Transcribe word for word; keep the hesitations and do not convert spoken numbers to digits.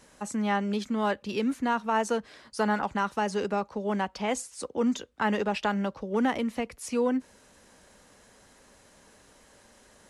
lassen ja nicht nur die Impfnachweise, sondern auch Nachweise über Corona-Tests und eine überstandene Corona-Infektion.